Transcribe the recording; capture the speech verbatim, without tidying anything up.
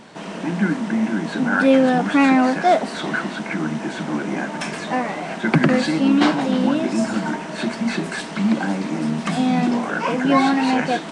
do a planner with this. Social Security disability advocates. Alright. So first you need these. And if you want to make it